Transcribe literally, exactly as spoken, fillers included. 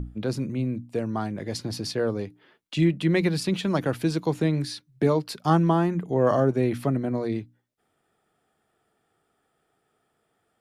It doesn't mean their mind, I guess, necessarily. Do you do you make a distinction? Like, are physical things built on mind, or are they fundamentally